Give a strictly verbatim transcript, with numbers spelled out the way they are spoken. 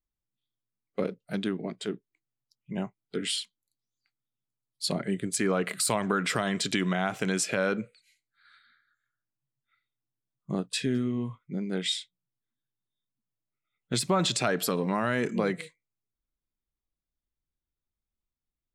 But I do want to, you know, there's so you can see like Songbird trying to do math in his head. Well, two, and then there's there's a bunch of types of them. All right, like